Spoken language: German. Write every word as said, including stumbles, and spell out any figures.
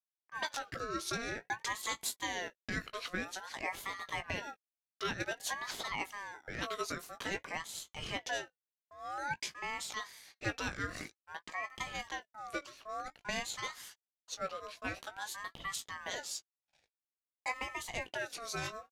Mittelgröße untersetzte, üblicherweise noch auffallende Mann, der über ziemlich viel anderes auf dem Campus hatte. Mutmaßlich hat er auch mit Drogenbehandlung, wirklich mutmaßlich, es wurde nicht nachgewiesen mit Crystal Meth. Und man muss auch dazu sagen,